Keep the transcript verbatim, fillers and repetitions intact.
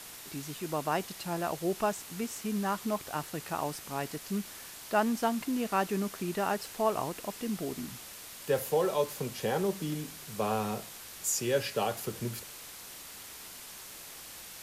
die sich über weite Teile Europas bis hin nach Nordafrika ausbreiteten. Dann sanken die Radionuklide als Fallout auf dem Boden. Der Fallout von Tschernobyl war sehr stark verknüpft